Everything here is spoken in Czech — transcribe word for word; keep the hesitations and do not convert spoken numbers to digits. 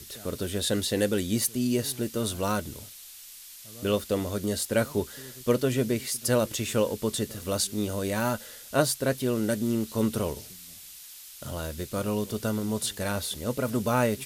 protože jsem si nebyl jistý, jestli to zvládnu. Bylo v tom hodně strachu, protože bych zcela přišel o pocit vlastního já a ztratil nad ním kontrolu. Ale vypadalo to tam moc krásně, opravdu báječně.